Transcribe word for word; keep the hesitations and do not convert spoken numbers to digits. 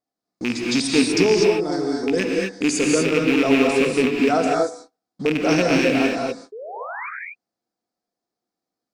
जिसके जो बोलना है वो बोले। इस सदन में बोला हुआ शब्द इतिहास बनता है।